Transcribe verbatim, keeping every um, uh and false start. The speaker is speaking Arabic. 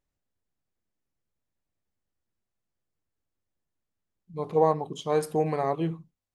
لا طبعا ما كنتش عايز تقوم من عليهم.